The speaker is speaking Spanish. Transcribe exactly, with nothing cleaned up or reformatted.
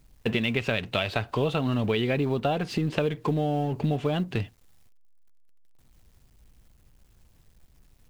Se tiene que saber todas esas cosas, uno no puede llegar y votar sin saber cómo, cómo fue antes.